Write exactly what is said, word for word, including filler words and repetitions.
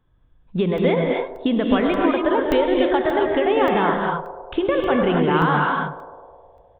என்னது, இந்த பள்ளிக்கூடத்துல பேருந்து கட்டணம் கிடையாதா? கிண்டல் பண்றீங்களா?